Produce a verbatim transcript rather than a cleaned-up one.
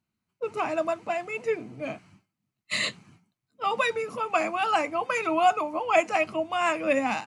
สุดท้ายแล้วมันไปไม่ถึงอะเขาไปมีคนใหม่เมื่อไหร่ก็ไม่รู้อะหนูก็ไว้ใจเขามากเลยอะ